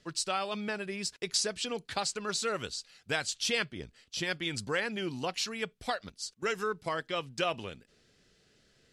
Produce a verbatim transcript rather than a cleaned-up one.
style amenities, exceptional customer service. That's Champion. Champion's brand new luxury apartments. River Park of Dublin.